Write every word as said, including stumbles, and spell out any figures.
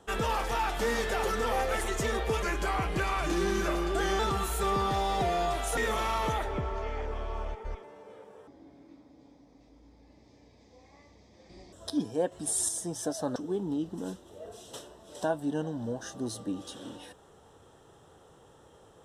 Nova vida, o Noah vai sentir o poder da minha ira. Eu sou Senhor. Que rap sensacional. O Enigma tá virando um monstro dos beats, bicho.